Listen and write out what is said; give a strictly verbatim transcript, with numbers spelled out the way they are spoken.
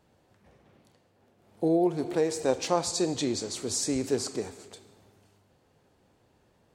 All who place their trust in Jesus receive this gift.